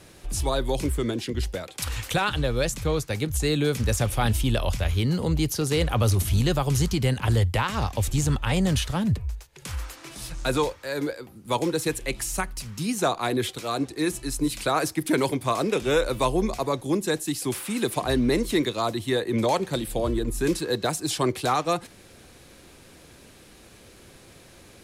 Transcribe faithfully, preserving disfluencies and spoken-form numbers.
Zwei Wochen für Menschen gesperrt. Klar, an der West Coast, da gibt es Seelöwen, deshalb fahren viele auch dahin, um die zu sehen. Aber so viele, warum sind die denn alle da, auf diesem einen Strand? Also, ähm, warum das jetzt exakt dieser eine Strand ist, ist nicht klar. Es gibt ja noch ein paar andere. Warum aber grundsätzlich so viele, vor allem Männchen gerade hier im Norden Kaliforniens sind, das ist schon klarer.